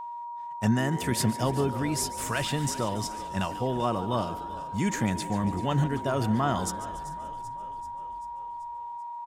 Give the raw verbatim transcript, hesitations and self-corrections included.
And then, through some elbow grease, fresh installs, and a whole lot of love, you transformed one hundred thousand miles